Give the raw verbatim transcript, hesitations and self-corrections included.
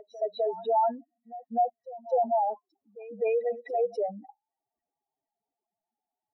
such as John McDermott, David Clayton,